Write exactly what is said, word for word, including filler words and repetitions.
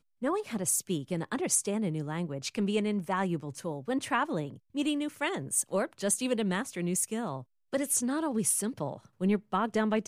Knowing how to speak and understand a new language can be an invaluable tool when traveling, meeting new friends, or just even to master a new skill. But it's not always simple when you're bogged down by